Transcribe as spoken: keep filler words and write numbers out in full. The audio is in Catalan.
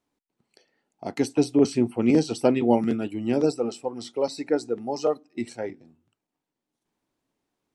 Aquestes dues simfonies estan igualment allunyades de les formes clàssiques de Mozart i Haydn.